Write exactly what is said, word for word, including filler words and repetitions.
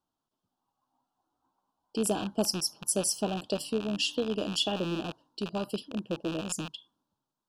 Dieser Anpassungsprozess verlangt der Führung schwierige Entscheidungen ab, die häufig unpopulär sind.